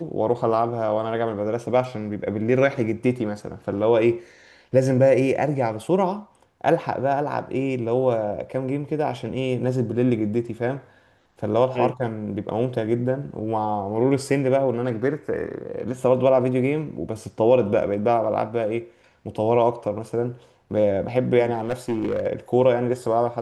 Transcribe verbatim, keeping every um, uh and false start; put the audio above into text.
واروح العبها وانا راجع من المدرسه بقى، عشان بيبقى بالليل رايح لجدتي مثلا، فاللي هو ايه لازم بقى ايه ارجع بسرعه، الحق بقى العب ايه اللي هو كام جيم كده، عشان ايه نازل بالليل لجدتي فاهم. فاللي هو الحوار ايوه. كان بيبقى ممتع جدا، ومع مرور السن بقى وان انا كبرت آه، لسه برضه بلعب فيديو جيم، وبس اتطورت بقى، بقيت بلعب العاب بقى ايه مطوره اكتر مثلا. ب- بحب يعني عن نفسي آه، الكوره يعني لسه بلعبها